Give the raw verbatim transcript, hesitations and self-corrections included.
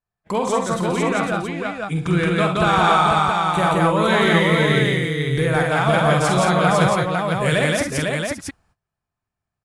cosas de su vida, incluyendo hasta que habló de la clave del éxito.